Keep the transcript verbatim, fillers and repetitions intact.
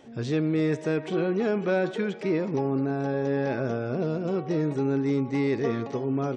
Ashimi Sapchanyam Bachuski Hona Denzan Lindire Tomar